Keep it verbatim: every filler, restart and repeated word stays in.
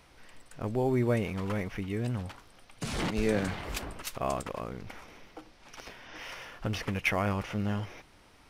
Uh, what are we waiting? Are we waiting for Ewan or? Yeah. Oh, I got. I'm just gonna try hard from now.